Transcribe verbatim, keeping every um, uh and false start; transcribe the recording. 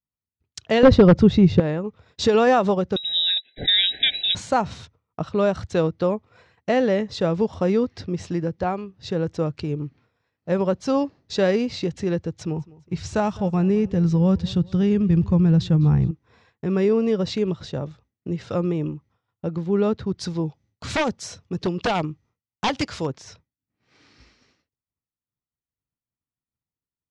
אלה שרצו שישאר, שלא יעבור את הסף, אך לא יחצה אותו, אלה שאהבו חיות מסלידתם של הצועקים. הם רצו שהאיש יציל את עצמו, יפסח אורנית אל זרועות השוטרים במקום אל השמיים. הם היו נרשים עכשיו, נפעמים. הגבולות הוצבו. קפוץ, מטומטם, אל תקפוץ.